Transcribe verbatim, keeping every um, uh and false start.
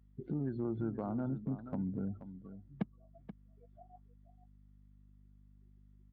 Du, wieso Silvana nicht mitkommen will.